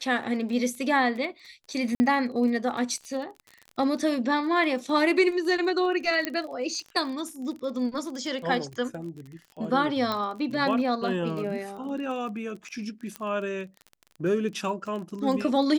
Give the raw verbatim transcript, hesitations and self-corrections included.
ke- hani birisi geldi, kilidinden oynadı, açtı. Ama tabii ben var ya, fare benim üzerime doğru geldi. Ben o eşikten nasıl zıpladım, nasıl dışarı Oğlum kaçtım. sen de bir fare Var ya. ya, bir ben bir Abartma Allah ya. biliyor Bir ya. fare abi ya. Küçücük bir fare. Böyle çalkantılı Kanka bir vallahi